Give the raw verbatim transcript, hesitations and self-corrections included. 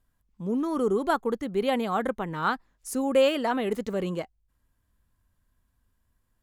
முந்நூறு ரூபா குடுத்து பிரியாணி ஆர்டர் பண்ணா, சூடே இல்லாம எடுத்துட்டு வர்றீங்க.